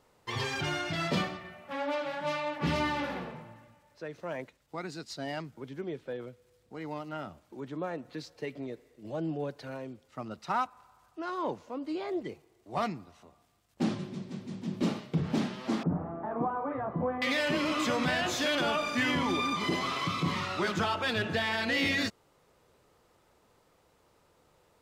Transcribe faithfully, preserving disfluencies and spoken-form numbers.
Say, Frank. What is it, Sam? Would you do me a favor? What do you want now? Would you mind just taking it one more time? From the top? No, from the ending. Wonderful. And while we are swinging, to mention a few, we'll drop in at Danny's.